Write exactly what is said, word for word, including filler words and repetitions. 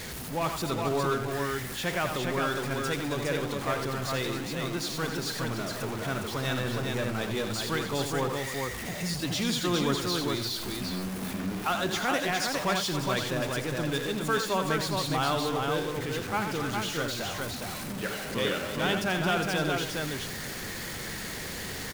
walk to the board, check out the work, kind of take a look at it with the product owner and say, you know, this sprint that's coming up, that we're kind of planning, and you have an idea of a sprint, go for it. Is the juice really worth the squeeze? Uh, try to ask questions like that to get them to, and first of all, it makes them smile a little bit, because your product owners are stressed out. Okay. Nine times out of ten, they're